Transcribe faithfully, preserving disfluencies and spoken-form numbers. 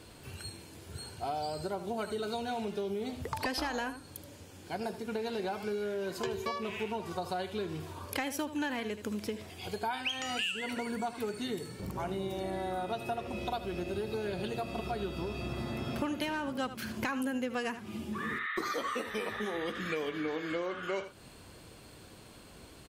जरा गुवाहाटीला जाऊन यावं म्हणतो मी. कशाला? कारण तिकडे गेले का आपले सगळे स्वप्न पूर्ण होते असं ऐकलंय मी. काय स्वप्न राहिले तुमचे? आता काय नाही, बीएमडब्ल्यू बाकी होती आणि रस्त्याला खूप ट्रॅफिक आहे, तर एक हेलिकॉप्टर पाहिजे होतो. फोन ठेवा गप, कामधंदे बघा. No no no no